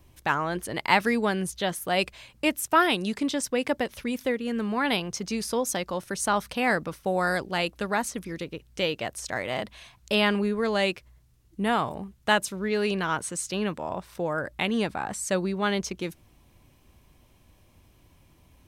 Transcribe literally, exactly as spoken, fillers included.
balance, and everyone's just like, it's fine. You can just wake up at three thirty in the morning to do SoulCycle for self-care before like the rest of your day gets started. And we were like, no, that's really not sustainable for any of us. So we wanted to give